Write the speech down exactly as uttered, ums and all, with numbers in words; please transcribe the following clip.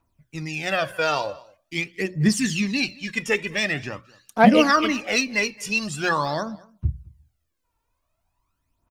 in the N F L, it, it, this is unique. You can take advantage of. You know I, how it, many eight and eight teams there are?